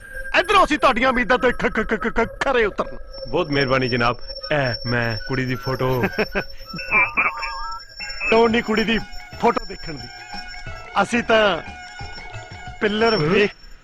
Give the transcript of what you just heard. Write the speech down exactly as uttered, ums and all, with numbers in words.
इधरों असीं तुहाडीआं उम्मीदां ते खरे उतरन। बहुत मेहरबानी जनाब। ए मैं कुड़ी दी फोटो लोन नहीं कुड़ी दी फोटो देखण दी। असीं तां पिलर वेख